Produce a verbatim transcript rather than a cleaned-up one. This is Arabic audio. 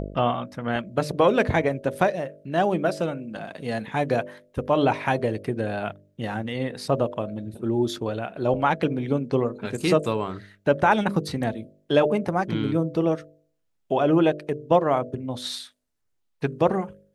اه تمام. بس بقول لك حاجة، انت فا... ناوي مثلا يعني حاجة، تطلع حاجة كده يعني ايه، صدقة من الفلوس، ولا لو معاك المليون دولار اكيد هتتصدق؟ طبعا. طب تعالى ناخد سيناريو، لو انت معاك امم المليون دولار وقالوا لك اتبرع بالنص، تتبرع؟